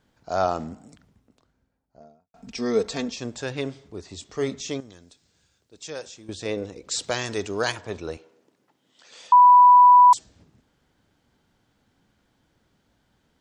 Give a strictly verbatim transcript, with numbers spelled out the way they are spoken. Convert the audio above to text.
um, uh, drew attention to him with his preaching, and the church he was in expanded rapidly.